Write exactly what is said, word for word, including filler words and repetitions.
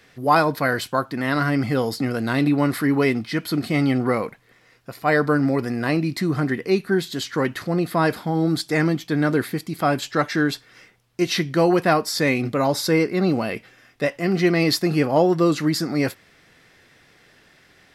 Wildfire sparked in Anaheim Hills near the ninety-one freeway and Gypsum Canyon Road. The fire burned more than nine thousand two hundred acres, destroyed twenty-five homes, damaged another fifty-five structures. It should go without saying, but I'll say it anyway, that M G M A is thinking of all of those recently affected